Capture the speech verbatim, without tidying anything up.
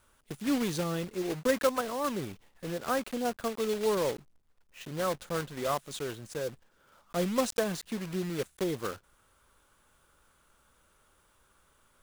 If you resign, it will break up my army, and then I cannot conquer the world." She now turned to the officers and said, "I must ask you to do me a favor."